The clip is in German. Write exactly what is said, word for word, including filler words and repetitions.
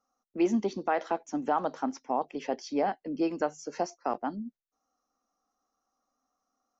Wesentlichen Beitrag zum Wärmetransport liefert hier, im Gegensatz zu Festkörpern,